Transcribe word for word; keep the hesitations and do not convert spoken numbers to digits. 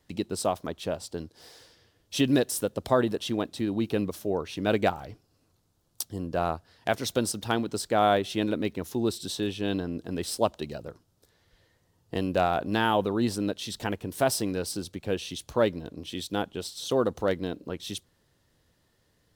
to get this off my chest. And she admits that the party that she went to the weekend before, she met a guy. And uh, after spending some time with this guy, she ended up making a foolish decision, and, and they slept together. And uh, now the reason that she's kind of confessing this is because she's pregnant, and she's not just sort of pregnant, like she's